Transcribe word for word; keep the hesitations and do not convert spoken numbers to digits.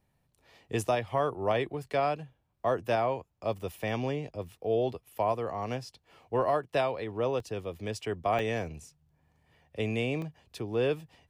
Is thy heart right with God? Art thou of the family of old Father Honest, or art thou a relative of Mister By-Ends? A name to live